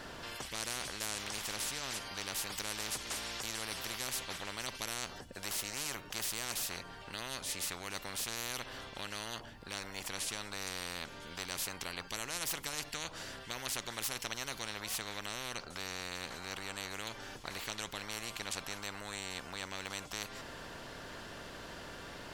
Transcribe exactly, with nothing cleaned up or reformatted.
para la administración de las centrales hidroeléctricas, o por lo menos para decidir qué se hace, ¿no? Si se vuelve a conceder o no la administración de, de las centrales. Para hablar acerca de esto, vamos a conversar esta mañana con el vicegobernador de, de Río Negro, Alejandro Palmieri, que nos atiende muy, muy amablemente.